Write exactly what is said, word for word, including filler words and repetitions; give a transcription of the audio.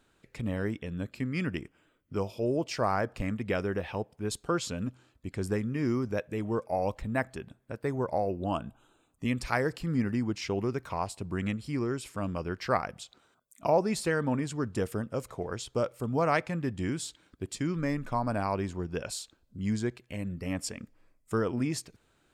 canary in the community. The whole tribe came together to help this person because they knew that they were all connected, that they were all one. The entire community would shoulder the cost to bring in healers from other tribes. All these ceremonies were different, of course, but from what I can deduce, the two main commonalities were this: music and dancing. For at least